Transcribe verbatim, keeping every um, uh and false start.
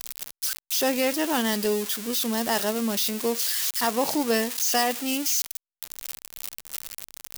شاگرد راننده اتوبوس اومد عقب ماشین گفت هوا خوبه؟ سرد نیست؟